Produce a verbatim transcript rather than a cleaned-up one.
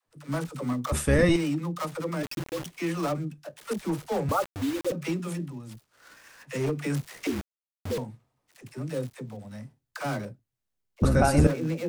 começa a tomar um café e aí no café da manhã tinha um outro queijo lá. Assim, o formato dele é bem duvidoso. Aí eu pensei, bom, isso aqui não deve ser bom, né? Cara, os caras...